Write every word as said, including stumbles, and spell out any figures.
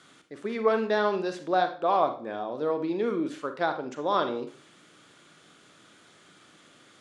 If we run down this black dog now, there will be news for Captain Trelawney.